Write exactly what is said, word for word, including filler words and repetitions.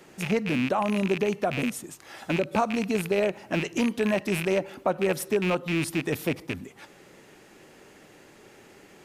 hidden down in the databases. And the public is there, and the internet is there, but we have still not used it effectively.